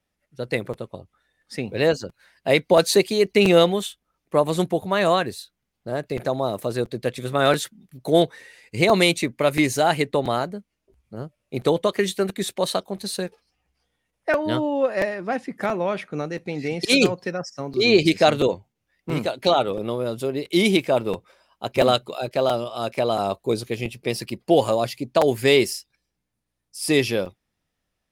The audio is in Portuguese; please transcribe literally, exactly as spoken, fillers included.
Já tem o protocolo. Sim. Beleza? Aí pode ser que tenhamos provas um pouco maiores, né? Tentar uma, fazer tentativas maiores com realmente para visar a retomada, né? Então eu tô acreditando que isso possa acontecer. É o, é, vai ficar, lógico, na dependência e, da alteração do. E, Ricardo, hum. Rica, claro, não, e, Ricardo, aquela, hum. aquela, aquela coisa que a gente pensa que, porra, eu acho que talvez seja